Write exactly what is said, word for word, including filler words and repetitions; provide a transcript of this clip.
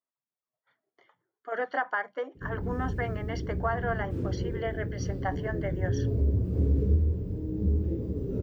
Por otra parte, algunos ven en este cuadro la imposible representación de Dios.